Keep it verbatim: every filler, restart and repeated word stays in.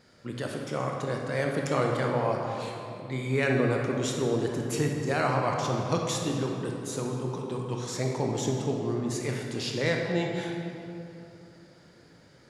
Olika förklaringar till detta. En förklaring kan vara det är ändå när progesteron lite tidigare har varit som högst i blodet. Så då, då, då, sen kommer symptomen med viss eftersläpning.